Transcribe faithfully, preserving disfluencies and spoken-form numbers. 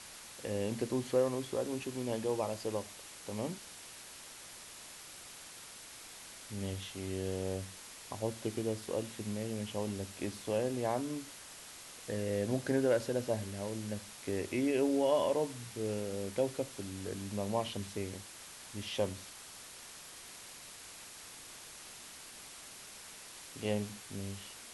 آه انت تقول سؤال وانا اقول سؤال ونشوف مين هيجاوب على اسئله اكتر. تمام. ماشي. آه هحط كده السؤال في دماغي. مش هقول لك السؤال يا عم. آه ممكن نبدا باسئله سهله. هقول لك آه ايه هو اقرب آه كوكب في المجموعه الشمسيه للشمس؟ جامد. ماشي.